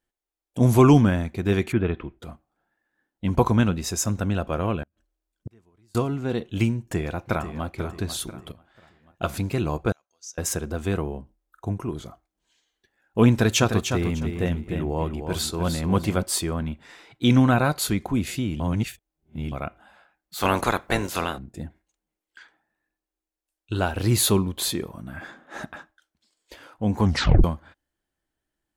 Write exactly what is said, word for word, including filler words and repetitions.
Un volume che deve chiudere tutto. In poco meno di sessantamila parole devo risolvere l'intera trama che ho tessuto, affinché l'opera possa essere davvero conclusa. Ho intrecciato temi, tempi, tempi, luoghi, luoghi persone, persone, motivazioni, in un arazzo i cui fili, ogni filo, sono ancora penzolanti. La risoluzione. Un concetto